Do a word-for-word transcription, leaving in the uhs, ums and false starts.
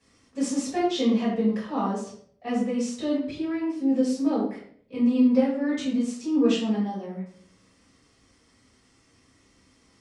The suspension had been caused as they stood peering through the smoke in the endeavor to distinguish one another.